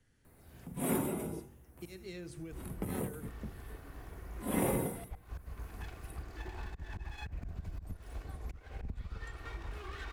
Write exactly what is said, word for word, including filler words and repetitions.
It is with better.